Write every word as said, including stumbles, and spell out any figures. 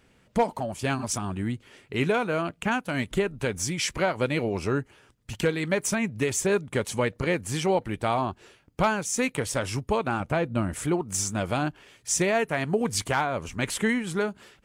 pas confiance en lui. Et là, là, quand un kid te dit « je suis prêt à revenir au jeu », puis que les médecins décident que tu vas être prêt dix jours plus tard, penser que ça joue pas dans la tête d'un flot de dix-neuf ans, c'est être un maudit cave. Je m'excuse, là.